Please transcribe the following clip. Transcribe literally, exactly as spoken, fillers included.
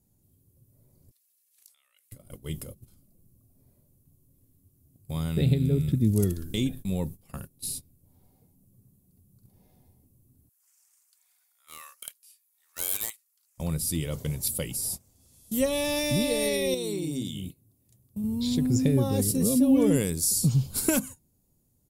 All right, God, wake up. One. Say hello to the world. Eight more parts. All right, you ready? I want to see it up in its face. Yay! Yay! Shook his head like,